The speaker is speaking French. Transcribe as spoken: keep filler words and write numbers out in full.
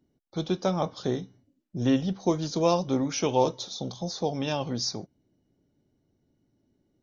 Peu de temps après, les lits provisoires de Loucherotte sont transformés en ruisseau.